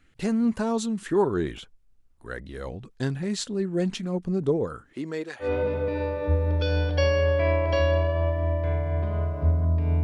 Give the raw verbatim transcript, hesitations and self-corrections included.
Ten thousand furies!" Greg yelled, and hastily wrenching open the door, he made a...